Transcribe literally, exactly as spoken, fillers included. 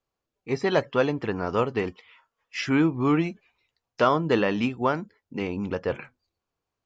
Es el actual entrenador del Shrewsbury Town de la League One de Inglaterra.